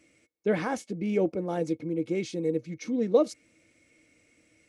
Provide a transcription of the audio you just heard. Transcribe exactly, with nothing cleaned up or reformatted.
There has to be open lines of communication, and if you truly love